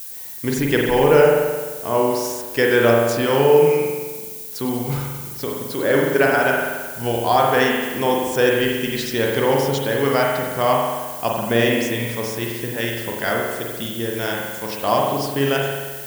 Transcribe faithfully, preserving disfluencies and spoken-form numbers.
Wir sind geboren als Generation zu, zu, zu Eltern her, wo Arbeit noch sehr wichtig ist, sie einen grossen Stellenwert hatten, aber mehr im Sinne von Sicherheit, von Geld verdienen, von Status willen.